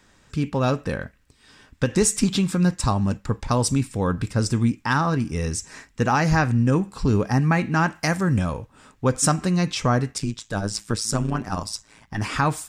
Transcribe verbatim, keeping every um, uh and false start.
people out there. But this teaching from the Talmud propels me forward because the reality is that I have no clue and might not ever know what something I try to teach does for someone else and how